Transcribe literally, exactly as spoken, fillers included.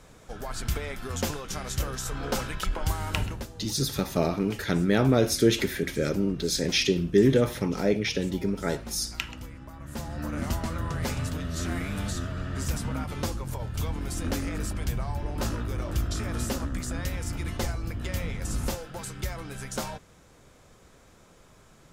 Dieses Verfahren kann mehrmals durchgeführt werden und es entstehen Bilder von eigenständigem Reiz.